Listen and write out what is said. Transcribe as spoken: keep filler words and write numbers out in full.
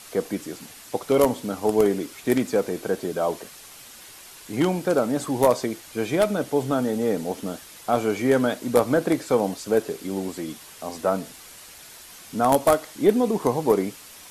skepticizmu, o ktorom sme hovorili v štyridsiatej tretej dávke. Hume teda nesúhlasí, že žiadne poznanie nie je možné a že žijeme iba v Matrixovom svete ilúzií a zdaní. Naopak, jednoducho hovorí,